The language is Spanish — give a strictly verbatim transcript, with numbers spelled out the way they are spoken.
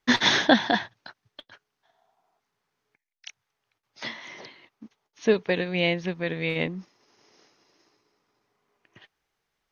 Súper bien, súper bien.